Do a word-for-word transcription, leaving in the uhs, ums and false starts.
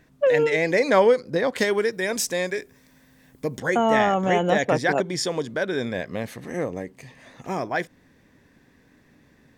And and they know it. They okay with it. They understand it. But break oh, that. Man, break that. Because y'all up. could be so much better than that, man. For real. Like, oh, life.